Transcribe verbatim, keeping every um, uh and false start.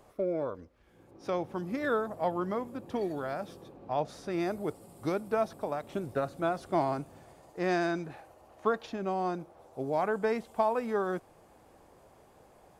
form. So from here, I'll remove the tool rest. I'll sand with good dust collection, dust mask on, and friction on a water-based polyurethane.